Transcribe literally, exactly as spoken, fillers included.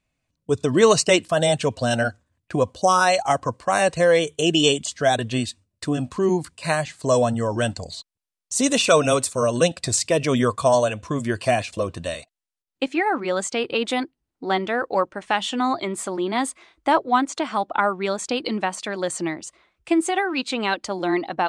with the Real Estate Financial Planner to apply our proprietary eighty-eight strategies to improve cash flow on your rentals. See the show notes for a link to schedule your call and improve your cash flow today. If you're a real estate agent, lender, or professional in Salinas that wants to help our real estate investor listeners, consider reaching out to learn about